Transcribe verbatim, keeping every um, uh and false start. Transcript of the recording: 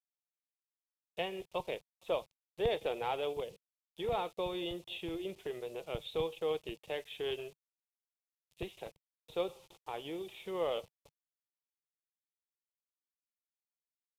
And okay, so there's another way. You are going to implement a social detection system. So are you sure